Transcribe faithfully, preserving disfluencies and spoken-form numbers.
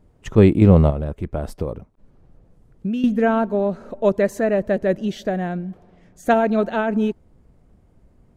Csikai Ilona lelkipásztor. Mi drága a te szereteted, Istenem, szárnyad árnyék